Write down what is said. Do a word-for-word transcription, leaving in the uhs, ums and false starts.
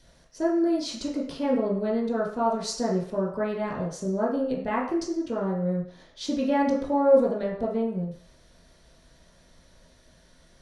Suddenly she took a candle and went into her father's study for a great atlas, and lugging it back into the drawing room, she began to pore over the map of England.